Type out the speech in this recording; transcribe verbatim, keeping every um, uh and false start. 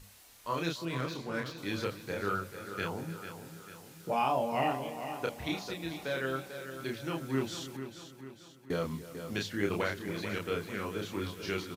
Honestly, House of Wax is a better film. Wow. All right. The pacing is better. There's no real um, mystery of the Wax Museum, but you know this was just